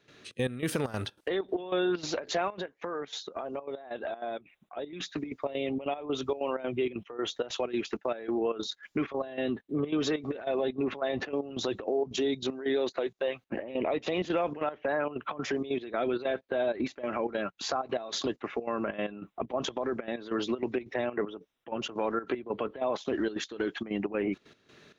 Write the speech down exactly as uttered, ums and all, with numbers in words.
in Newfoundland? It was a challenge at first. I know that. Uh, I used to be playing, when I was going around gigging first, that's what I used to play, was Newfoundland music, uh, like Newfoundland tunes, like the old jigs and reels type thing. And I changed it up when I found country music. I was at uh, Eastbound Hoedown, saw Dallas Smith perform, and a bunch of other bands. There was Little Big Town, there was a bunch of other people, but Dallas Smith really stood out to me in the way he